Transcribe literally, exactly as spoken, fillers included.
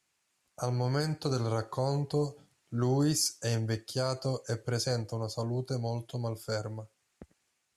Al momento del racconto, Louis è invecchiato e presenta una salute molto malferma.